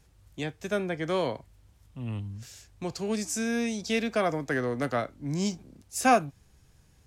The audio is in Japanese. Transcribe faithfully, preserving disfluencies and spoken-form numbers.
やってたんだけど、うん、もう当日行けるかなと思ったけどなんかにさ